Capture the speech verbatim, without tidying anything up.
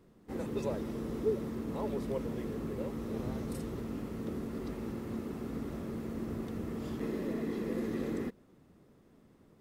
I was like, I almost wanted to leave it, you know?